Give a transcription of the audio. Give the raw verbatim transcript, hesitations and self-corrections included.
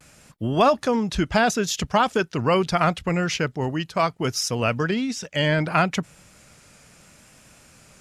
Welcome to Passage to Profit, the road to entrepreneurship, where we talk with celebrities and entrepreneurs